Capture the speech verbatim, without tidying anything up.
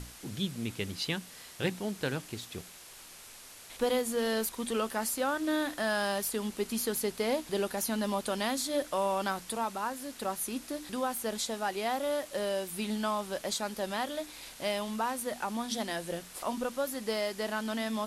guides mécaniciens répondent à leurs questions. Perez Scooter Location, euh, c'est une petite société de location de motoneige. On a trois bases, trois sites, deux à Chevalières, euh, Villeneuve et Chantemerle, et une base à Montgenèvre. On propose des de randonnées